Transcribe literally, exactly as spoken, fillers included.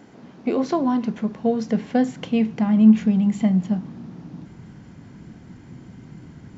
We also want to propose the first cave dining training centre.